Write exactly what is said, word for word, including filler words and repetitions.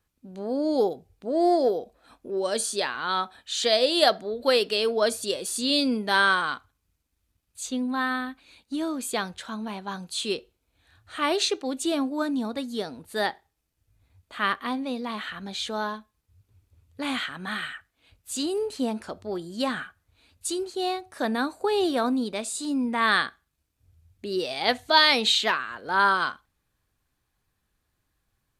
不不，我想谁也不会给我写信的。青蛙又向窗外望去，还是不见蜗牛的影子。他安慰癞蛤蟆说：癞蛤蟆，今天可不一样，今天可能会有你的信的。别犯傻了。